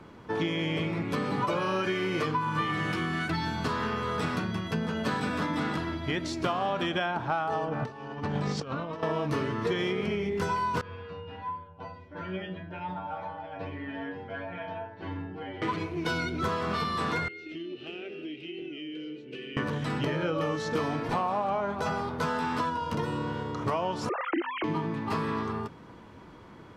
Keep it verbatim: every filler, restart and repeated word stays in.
Buddy and me. It started out on a summer day. A friend and I had backed away to hike the hills near Yellowstone Park. Cross